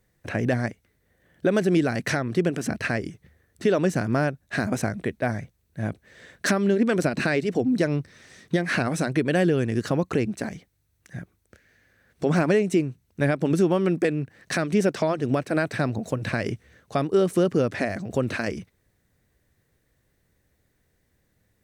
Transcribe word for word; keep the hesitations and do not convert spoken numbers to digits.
ไทยได้แล้วมันจะมีหลายคำที่เป็นภาษาไทยที่เราไม่สามารถหาภาษาอังกฤษได้นะครับคำหนึ่งที่เป็นภาษาไทยที่ผมยังยังหาภาษาอังกฤษไม่ได้เลยเนี่ยคือคำว่าเกรงใจนะครับผมหาไม่ได้จริงๆนะครับผมรู้สึกว่ามันเป็นคำที่สะท้อนถึงวัฒนธรรมของคนไทยความเอื้อเฟื้อเผื่อแผ่ของคนไทย